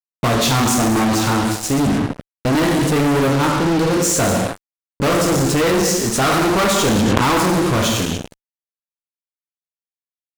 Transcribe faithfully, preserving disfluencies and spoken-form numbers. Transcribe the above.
by chance I might have seen it, then everything would have happened of itself. But as it is, it's out of the question, out of the question.